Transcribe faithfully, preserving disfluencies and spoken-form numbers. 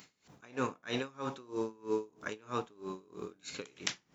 I know I know how to I know how to describe it